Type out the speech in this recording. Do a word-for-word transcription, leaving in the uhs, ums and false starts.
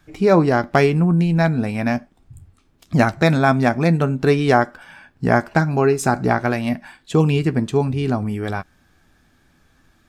เที่ยวอยากไปนู่นนี่นั่นอะไรเงี้ยนะอยากเต้นรำอยากเล่นดนตรีอยากอยากตั้งบริษัทอยากอะไรเงี้ยช่วงนี้จะเป็นช่วงที่เรามีเวลา